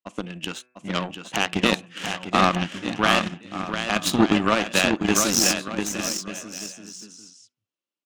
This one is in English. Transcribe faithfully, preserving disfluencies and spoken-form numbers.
and just you know just pack it in. Pack it in. Um, Brad, um, absolutely right. That this is this is.